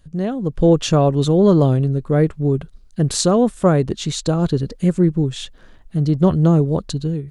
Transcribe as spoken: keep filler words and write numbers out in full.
But now the poor child was all alone in the great wood, and so afraid that she started at every bush, and did not know what to do.